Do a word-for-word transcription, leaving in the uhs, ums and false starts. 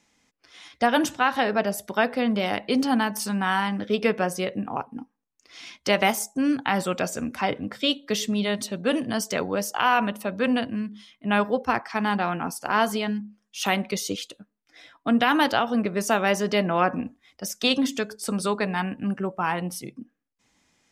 Darin sprach er über das Bröckeln der internationalen, regelbasierten Ordnung. Der Westen, also das im Kalten Krieg geschmiedete Bündnis der U S A mit Verbündeten in Europa, Kanada und Ostasien, scheint Geschichte. Und damit auch in gewisser Weise der Norden, das Gegenstück zum sogenannten globalen Süden.